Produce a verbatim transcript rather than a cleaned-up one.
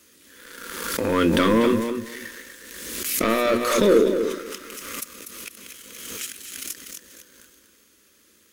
On Dom. Uh, Cole.